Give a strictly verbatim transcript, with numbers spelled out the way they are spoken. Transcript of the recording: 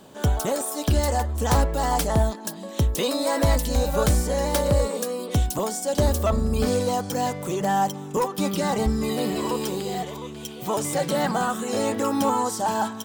nem sequer atrapalha minha mente e você. Você tem família pra cuidar, o que quer em mim? Você tem marido, moça.